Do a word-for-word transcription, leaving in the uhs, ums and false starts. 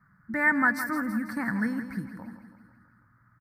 bear much fruit if you can't lead people.